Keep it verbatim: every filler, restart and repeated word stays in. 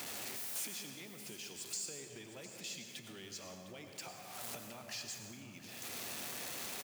Fish and game officials say they like the sheep to graze on white top, a noxious weed.